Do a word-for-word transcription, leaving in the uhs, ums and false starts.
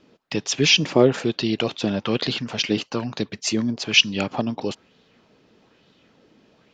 Der Zwischenfall führte jedoch zu einer deutlichen Verschlechterung der Beziehungen zwischen Japan und Großbritannien.